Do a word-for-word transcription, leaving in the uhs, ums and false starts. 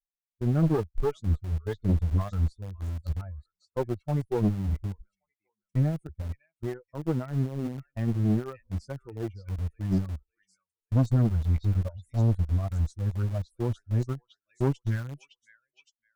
The number of persons who are victims of modern slavery is the highest, over twenty-four million people. In Africa, we are over nine million, and in Europe and Central Asia over three million. These numbers included all forms of modern slavery like forced labor, forced marriage,